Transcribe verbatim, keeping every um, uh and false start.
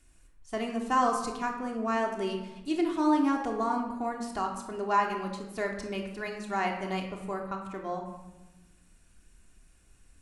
setting the fowls to cackling wildly, even hauling out the long corn stalks from the wagon which had served to make Thryng's ride the night before comfortable.